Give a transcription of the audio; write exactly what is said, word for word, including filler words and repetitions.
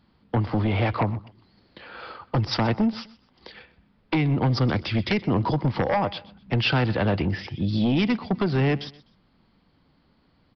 und wo wir herkommen. Und zweitens, in unseren Aktivitäten und Gruppen vor Ort entscheidet allerdings jede Gruppe selbst,